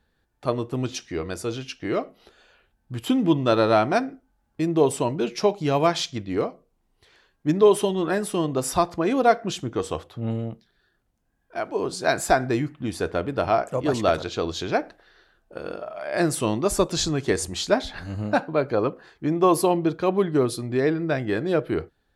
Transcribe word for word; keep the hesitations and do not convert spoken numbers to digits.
tanıtımı çıkıyor, mesajı çıkıyor. Bütün bunlara rağmen Windows on bir çok yavaş gidiyor. Windows on'un en sonunda satmayı bırakmış Microsoft. Hmm. Yani bu yani sende yüklüyse tabii daha o yıllarca çalışacak. Ee, en sonunda satışını kesmişler. Bakalım Windows on bir kabul görsün diye elinden geleni yapıyor.